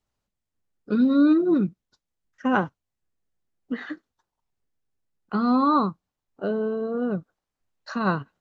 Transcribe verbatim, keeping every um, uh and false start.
อืมค่ะอ๋อเออค่ะ